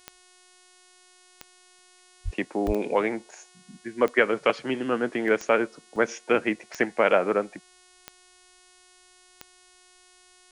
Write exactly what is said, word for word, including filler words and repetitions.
Tipo, um, alguém te diz uma piada que tu achas minimamente engraçada e tu começas a rir tipo, sem parar durante tipo,